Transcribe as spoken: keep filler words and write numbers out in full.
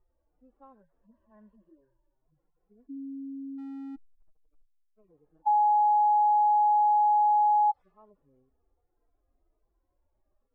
He saw her sometimes a year. The holidays.